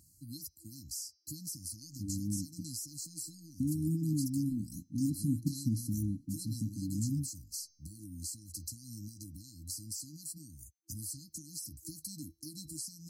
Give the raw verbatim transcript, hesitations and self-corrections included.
With Prince. Prince is all the trends in the social series. Listen to social connections. Buy yourself to tell your mother babes and so much more. And a flat price of fifty to eighty percent